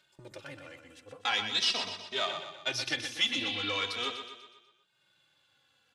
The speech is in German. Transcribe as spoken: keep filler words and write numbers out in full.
Mit rein eigentlich, oder? Eigentlich schon, ja. Also ich kenne viele junge Leute,